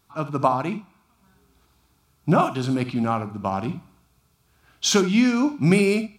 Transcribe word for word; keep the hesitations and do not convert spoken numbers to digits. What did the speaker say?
of the body? No, it doesn't make you not of the body. So you, me,